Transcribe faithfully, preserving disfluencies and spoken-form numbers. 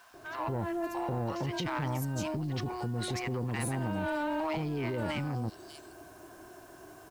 Lo osjećanju, u muziku, muziku, jednog vremena, koji je nama